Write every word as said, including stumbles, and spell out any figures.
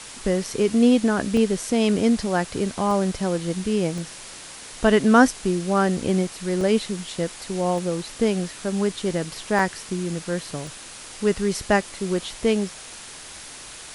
purpose, it need not be the same intellect in all intelligent beings, but it must be one in its relationship to all those things from which it abstracts the universal, with respect to which things